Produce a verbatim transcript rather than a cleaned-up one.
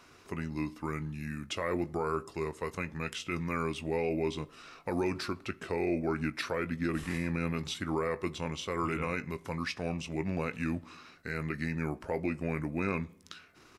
Bethany Lutheran, you tie with Briarcliff. I think mixed in there as well was a, a road trip to Co where you tried to get a game in in Cedar Rapids on a Saturday yeah. night and the thunderstorms wouldn't let you, and a game you were probably going to win.